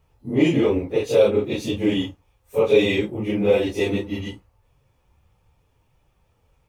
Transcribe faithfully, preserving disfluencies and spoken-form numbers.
million peccaɗo pecce joyi fotaye ujunnaje temeɗɗe ɗiɗi